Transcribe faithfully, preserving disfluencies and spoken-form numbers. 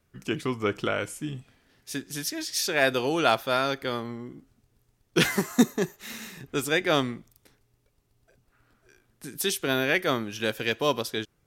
quelque chose de classique. C'est, c'est ce qui serait drôle à faire comme... Ce serait comme... Tu sais, je prendrais comme... Je le ferais pas parce que